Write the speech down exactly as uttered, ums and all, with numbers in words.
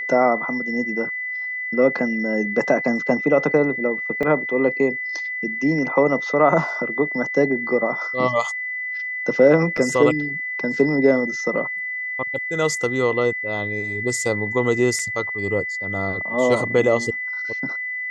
بتاع محمد هنيدي ده، اللي هو كان بتاع كان كان في لقطة كده، اللي لو فاكرها بتقول لك ايه: اديني الحقنة بسرعة ارجوك محتاج الجرعة. اه. انت فاهم؟ كان بس والله فيلم كان فيلم جامد الصراحة. فكرتني يا اسطى بيه والله، انت يعني لسه من الجمله دي لسه فاكره دلوقتي، انا كنتش اه واخد بالي اصلا.